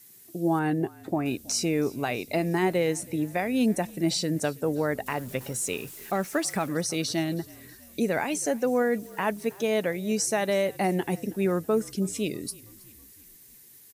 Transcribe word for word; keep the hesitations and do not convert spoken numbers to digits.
one point two light, and that is the varying definitions of the word advocacy. Our first conversation, either I said the word advocate or you said it, and I think we were both confused.